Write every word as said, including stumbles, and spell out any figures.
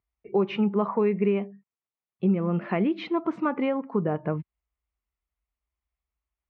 очень плохой игре и меланхолично посмотрел куда-то